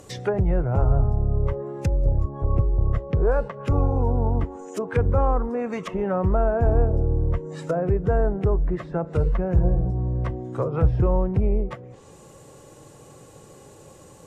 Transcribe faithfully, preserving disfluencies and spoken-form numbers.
spegnerà e tu, tu che dormi vicino a me, stai ridendo chissà perché, cosa sogni?